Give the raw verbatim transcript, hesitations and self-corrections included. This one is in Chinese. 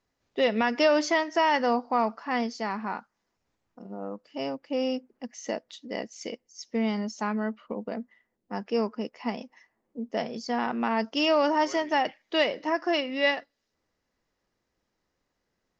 对，McGill 现在的话，我看一下哈，呃，OK OK accept that's it spring and summer program McGill 可以看一眼，你等一下，McGill 他现在对他可以约，